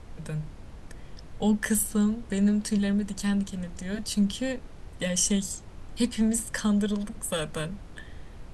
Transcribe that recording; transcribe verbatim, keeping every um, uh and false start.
O kısım benim tüylerimi diken diken ediyor. Çünkü ya şey hepimiz kandırıldık zaten.